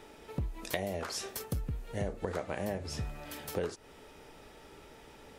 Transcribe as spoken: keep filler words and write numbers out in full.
abs. Yeah, work out my abs. But it's